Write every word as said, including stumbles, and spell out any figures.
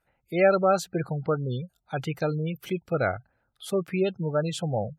एयारबास बिरखंफोरनि आथिखालनि फ्लीटफोरा स'भियेट मुगानि समाव